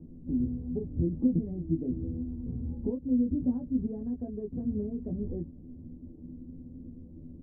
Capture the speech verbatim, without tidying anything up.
वो बिल्कुल भी नहीं की गई। कोर्ट ने यह भी कहा कि वियना कन्वेंशन में कहीं इस